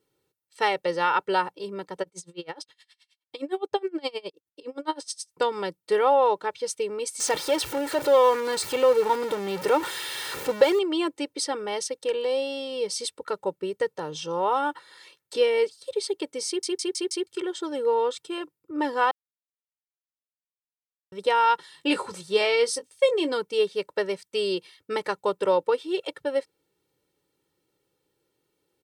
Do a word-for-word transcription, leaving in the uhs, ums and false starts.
θα έπαιζα, απλά είμαι κατά της βίας, είναι όταν ε, ήμουνα στο μετρό κάποια στιγμή, στις αρχές που είχα τον σκύλο οδηγό μου τον Νίτρο, που μπαίνει μία τύπισσα μέσα και λέει εσείς που κακοποιείτε τα ζώα, και γύρισε και τη σιπ σιπ σιπ σιπ σκύλος οδηγός και μεγάλη λιχουδιές. Δεν είναι ότι έχει εκπαιδευτεί με κακό τρόπο, έχει εκπαιδευτεί